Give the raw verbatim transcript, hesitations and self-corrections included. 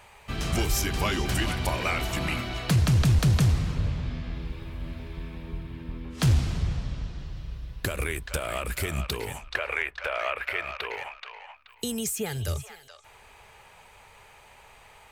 Você vai ouvir falar de mim. Carreta Argento. Carreta Argento. Iniciando.